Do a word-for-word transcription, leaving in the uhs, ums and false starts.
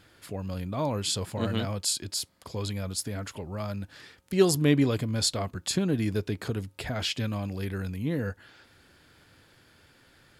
four million dollars so far. Mm-hmm. Now it's it's closing out its theatrical run. Feels maybe like a missed opportunity that they could have cashed in on later in the year.